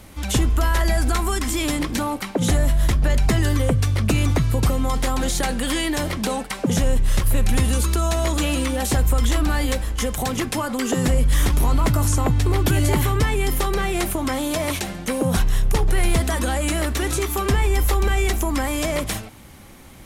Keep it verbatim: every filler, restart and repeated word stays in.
Je suis pas à l'aise dans vos jeans, donc je pète le legging. Vos commentaires me chagrinent, donc je fais plus de story. À chaque fois que je maille, je prends du poids, donc je vais prendre encore cent. Mon petit, faut mailler, faut mailler, faut mailler pour, pour payer ta graille. Petit, faut mailler, faut mailler, faut mailler.